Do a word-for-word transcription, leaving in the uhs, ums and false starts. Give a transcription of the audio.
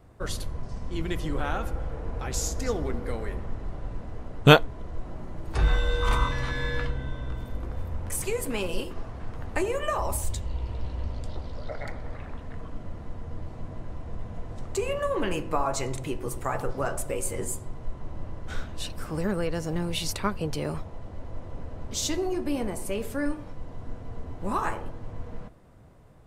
First, even if you have, I still wouldn't go in. Excuse me? Are you lost? Do you normally barge into people's private workspaces? She clearly doesn't know who she's talking to. Shouldn't you be in a safe room? Why?